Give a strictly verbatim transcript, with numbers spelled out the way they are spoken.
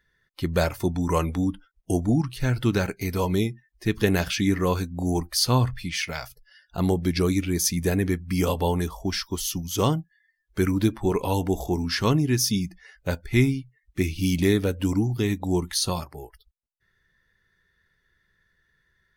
که برف و بوران بود عبور کرد و در ادامه طبق نقشه راه گرگسار پیش رفت، اما به جای رسیدن به بیابان خشک و سوزان به رود پرآب و خروشانی رسید و پی به حیله و دروغ گرگسار برد.